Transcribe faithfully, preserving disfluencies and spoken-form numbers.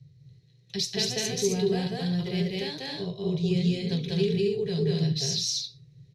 Estava situada a la dreta o orient del riu Orontes.